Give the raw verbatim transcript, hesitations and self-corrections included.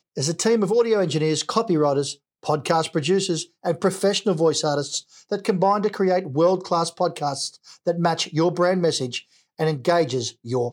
is a team of audio engineers, copywriters, podcast producers, and professional voice artists that combine to create world-class podcasts that match your brand message and engages your